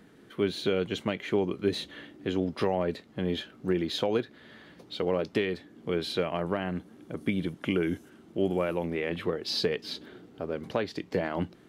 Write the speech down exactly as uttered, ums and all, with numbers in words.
was uh, just make sure that this is all dried and is really solid. So what I did was uh, I ran a bead of glue all the way along the edge where it sits. I then placed it down